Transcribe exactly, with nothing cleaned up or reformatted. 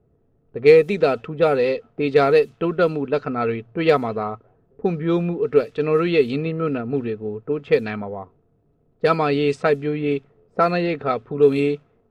တကယ်သိတာထူးခြားတဲ့တေချာတဲ့တိုးတက်မှုလက္ခဏာတွေတွေ့ရမှာသာဖွံ့ဖြိုးမှုအတွက်ကျွန်တော်တို့ရဲ့ရင်းနှီးမြှုပ်နှံမှုတွေကိုတိုးချဲ့နိုင်မှာပါ။ကျန်းမာရေးစိုက်ပျိုးရေးစားနပ်ရိက္ခာဖူလုံရေး